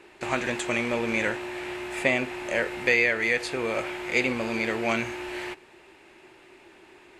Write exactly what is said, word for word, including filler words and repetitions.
one hundred twenty millimeter fan bay area to a eighty millimeter one.